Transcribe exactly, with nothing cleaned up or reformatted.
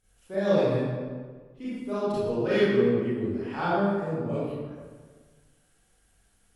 Failing it, he fell to belaboring me with a hammer and monkey wrench.